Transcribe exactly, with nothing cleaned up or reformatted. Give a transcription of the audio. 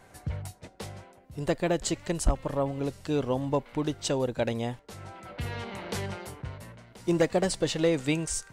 இந்த கடை சிக்கன் சாப்பிட்றவங்களுக்கு ரொம்ப பிடிச்ச ஒரு கடைங்க. இந்த கடை ஸ்பெஷலே விங்ஸ்